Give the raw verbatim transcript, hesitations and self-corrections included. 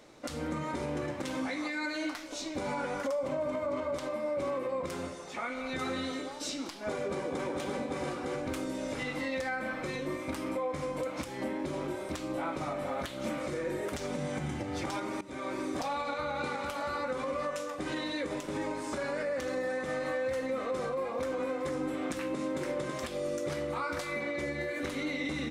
작년이 지나고 작년이 지나고 이제 않는 것도 남아주세요. 작년 바로 이어주세요. 하늘이